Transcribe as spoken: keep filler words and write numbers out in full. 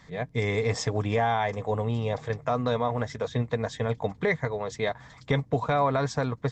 ¿ya? Eh, en seguridad, en economía, enfrentando además una situación internacional compleja, como decía, que ha empujado al alza de los precios